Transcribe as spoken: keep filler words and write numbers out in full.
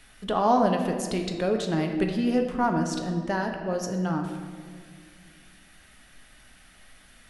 all in a fit state to go tonight, but he had promised, and that was enough.